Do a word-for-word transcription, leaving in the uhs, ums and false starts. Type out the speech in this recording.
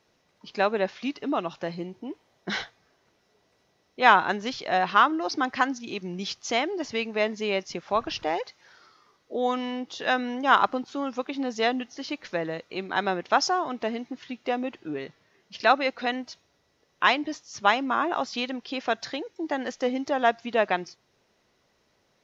Ich glaube, der flieht immer noch da hinten. Ja, an sich äh, harmlos. Man kann sie eben nicht zähmen. Deswegen werden sie jetzt hier vorgestellt. Und ähm, ja, ab und zu wirklich eine sehr nützliche Quelle. Eben einmal mit Wasser und da hinten fliegt der mit Öl. Ich glaube, ihr könnt ein bis zweimal aus jedem Käfer trinken. Dann ist der Hinterleib wieder ganz